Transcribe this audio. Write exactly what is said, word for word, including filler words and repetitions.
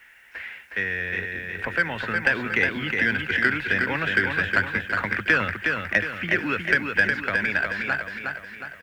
For fem år siden, der udgav I Dyrenes Beskyttelse en undersøgelse, der konkluderede, at fire ud af fem danskere mener, at slagt